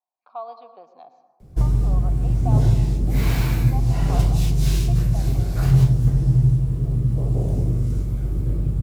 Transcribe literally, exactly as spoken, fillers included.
College of Business. Over eight thousand